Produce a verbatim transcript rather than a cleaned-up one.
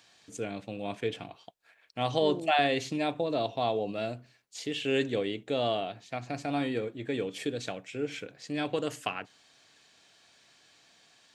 自然风光非常好。然后在新加坡的话，我们其实有一个相相相当于有一个有趣的小知识，新加坡的法